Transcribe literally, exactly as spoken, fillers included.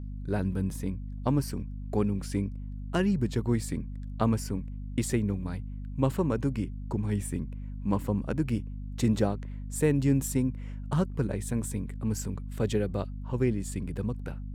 ꯂꯥꯟꯕꯟꯁꯤꯡ ꯑꯃꯁꯨꯡ ꯀꯣꯅꯨꯡꯁꯤꯡ, ꯑꯔꯤꯕ ꯖꯒꯣꯏꯁꯤꯡ ꯑꯃꯁꯨꯡ ꯏꯁꯩ ꯅꯣꯡꯃꯥꯏ, ꯃꯐꯝ ꯑꯗꯨꯒꯤ ꯀꯨꯝꯍꯩꯁꯤꯡ, ꯃꯐꯝ ꯑꯗꯨꯒꯤ ꯆꯤꯟꯖꯥꯛ, ꯁꯦꯟ ꯗ꯭ꯌꯨꯟꯁꯤꯡ, ꯑꯍꯛꯄ ꯂꯥꯏꯁꯪꯁꯤꯡ ꯑꯃꯁꯨꯡ ꯐꯖꯔꯕ ꯍꯚꯦꯂꯤꯁꯤꯡꯒꯤꯗꯃꯛꯇ꯫